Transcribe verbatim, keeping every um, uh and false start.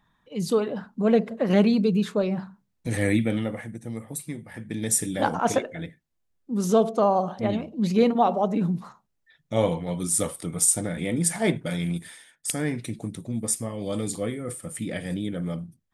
الذوق بقول لك غريبة دي شوية. غريبة ان انا بحب تامر حسني وبحب الناس اللي انا لا قلت لك اصل عليها. بالظبط اه، يعني مش جايين مع بعضيهم. اه ما بالظبط، بس انا يعني ساعات بقى يعني، بس انا يمكن كنت اكون بسمعه وانا صغير، ففي اغاني لما